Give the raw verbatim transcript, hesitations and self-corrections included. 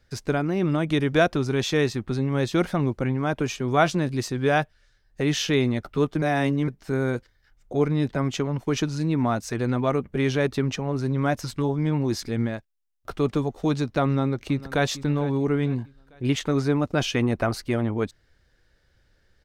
Со стороны многие ребята, возвращаясь и позанимаясь серфингом, принимают очень важное для себя решение. Кто-то не в корне там, чем он хочет заниматься, или наоборот приезжает тем, чем он занимается, с новыми мыслями. Кто-то выходит там на какие-то качественный новый уровень личных взаимоотношений там с кем-нибудь.